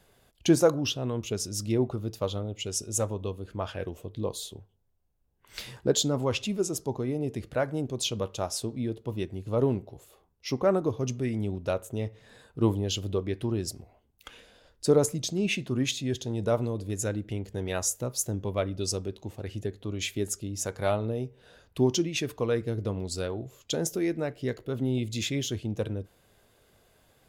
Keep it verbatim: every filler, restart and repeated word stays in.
czy zagłuszaną przez zgiełk wytwarzany przez zawodowych macherów od losu. Lecz na właściwe zaspokojenie tych pragnień potrzeba czasu i odpowiednich warunków. Szukano go choćby i nieudatnie, również w dobie turyzmu. Coraz liczniejsi turyści jeszcze niedawno odwiedzali piękne miasta, wstępowali do zabytków architektury świeckiej i sakralnej, tłoczyli się w kolejkach do muzeów, często jednak, jak pewnie i w dzisiejszych internet